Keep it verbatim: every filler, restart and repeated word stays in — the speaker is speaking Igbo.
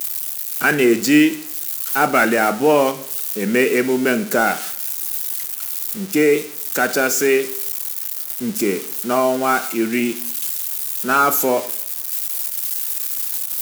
A na-eji abalị abụọ eme emume nke a, nke kachasị nke n'ọnwa iri n'afọ